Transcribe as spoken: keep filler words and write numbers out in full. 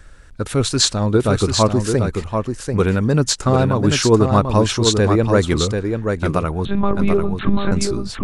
At first astounded, I could hardly think, I could hardly think. But in a minute's time, I was sure that my pulse was steady and regular, and that I was in my senses.